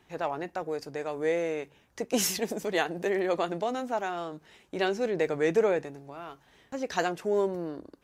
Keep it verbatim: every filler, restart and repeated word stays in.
대답 안 했다고 해서 내가 왜 듣기 싫은 소리 안 들으려고 하는 뻔한 사람이란 소리를 내가 왜 들어야 되는 거야. 사실 가장 좋은